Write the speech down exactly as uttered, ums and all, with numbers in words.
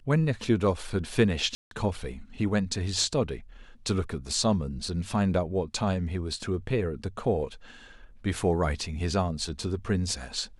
When Nekhlyudov had finished coffee, he went to his study to look at the summons and find out what time he was to appear at the court before writing his answer to the princess.